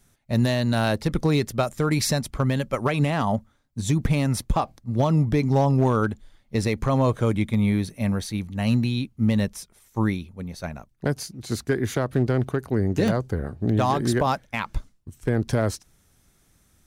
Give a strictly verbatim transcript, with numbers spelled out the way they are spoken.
And then uh, typically it's about thirty cents per minute. But right now, Zupan's Pup, one big long word, is a promo code you can use and receive ninety minutes free when you sign up. That's just get your shopping done quickly and get yeah. out there. You, Dog you Spot app. Fantastic.